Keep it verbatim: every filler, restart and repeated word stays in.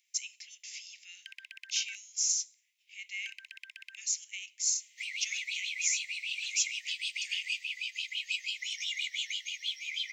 include fever, chills, headache, muscle aches, joint pains, loss of appetite.